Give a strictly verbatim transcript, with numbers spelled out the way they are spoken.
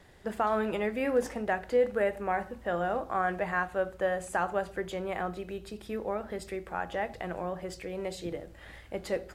The following interview was conducted with Martha Pillow on behalf of the Southwest Virginia L G B T Q Oral History Project and Oral History Initiative. It took